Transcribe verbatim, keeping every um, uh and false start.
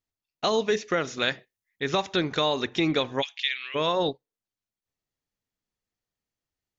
Elvis Presley is often called the king of rock and roll.